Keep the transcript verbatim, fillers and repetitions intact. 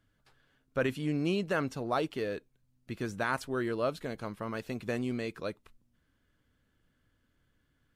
But if you need them to like it because that's where your love's going to come from, I think then you make like